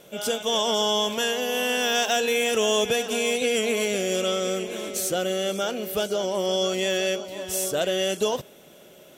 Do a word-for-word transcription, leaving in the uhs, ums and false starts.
انتقام علی رو بگیرن، سر من فدای سر دختر